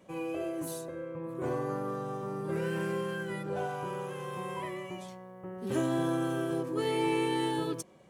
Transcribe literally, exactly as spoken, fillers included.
Love will